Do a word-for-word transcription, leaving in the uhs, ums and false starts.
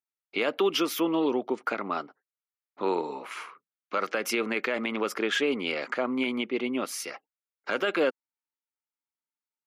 Я тут же сунул руку в карман. Уф, портативный камень воскрешения ко мне не перенесся. А так и